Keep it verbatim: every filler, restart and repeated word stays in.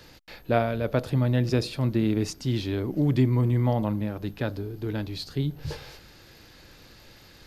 La, la patrimonialisation des vestiges ou des monuments, dans le meilleur des cas, de, de l'industrie